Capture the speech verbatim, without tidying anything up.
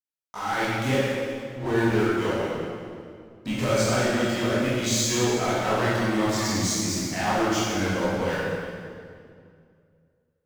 I get where they're going. Because I agree with you, I think he's still, I, I rank him, he's, he's an average N F L player.